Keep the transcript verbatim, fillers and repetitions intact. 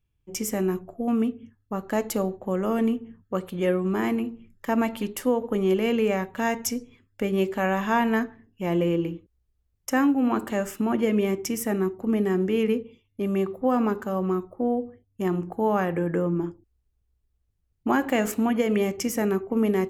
tisa na kumi wakati wa ukoloni wa Kijerumani kama kituo kwenye reli ya kati penye karakana ya reli. Tangu mwaka elfu moja mia tisa na kumi na mbili imekuwa makao makuu ya mkoa wa Dodoma. Mwaka elfu moja mia tisa na kumi na